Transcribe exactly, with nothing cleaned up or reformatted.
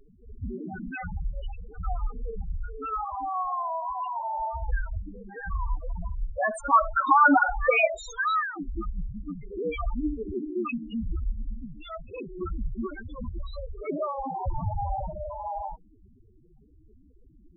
That's called karma, bitch.